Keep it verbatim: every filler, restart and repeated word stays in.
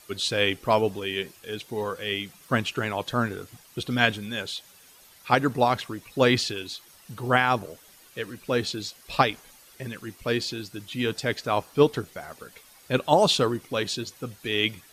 would say probably is for a French drain alternative. Just imagine this. Hydroblocks replaces gravel, it replaces pipe, and it replaces the geotextile filter fabric. It also replaces the big